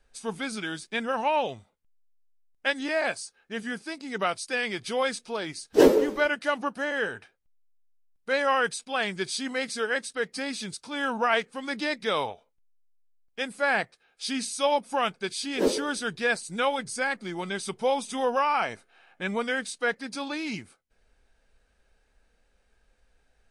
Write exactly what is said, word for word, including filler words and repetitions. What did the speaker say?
for visitors in her home. And yes, if you're thinking about staying at Joy's place, you better come prepared. Bayar explained that she makes her expectations clear right from the get-go. In fact, she's so upfront that she ensures her guests know exactly when they're supposed to arrive and when they're expected to leave.